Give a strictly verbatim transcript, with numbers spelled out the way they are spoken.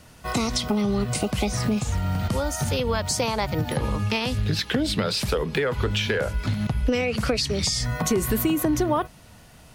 That's what I want for Christmas. We'll see what Santa can do, okay? It's Christmas, so be of good cheer. Merry Christmas. 'Tis the season to what?